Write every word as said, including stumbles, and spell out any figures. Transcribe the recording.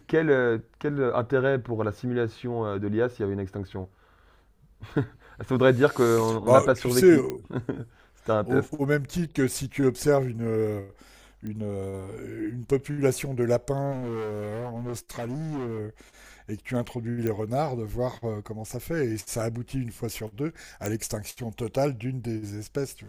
Quel, euh, quel intérêt pour la simulation euh, de l'I A s'il y avait une extinction? Ça voudrait dire qu'on n'a bah, pas survécu. C'était un test. Au, au même titre que si tu observes une, une, une population de lapins euh, en Australie euh, et que tu introduis les renards, de voir euh, comment ça fait. Et ça aboutit une fois sur deux à l'extinction totale d'une des espèces. Tu